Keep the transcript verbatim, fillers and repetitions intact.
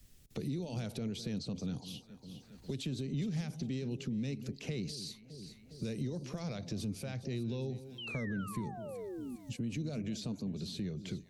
But you all have to understand something else, which is that you have to be able to make the case that your product is in fact a low carbon fuel, which means you got to do something with the C O two.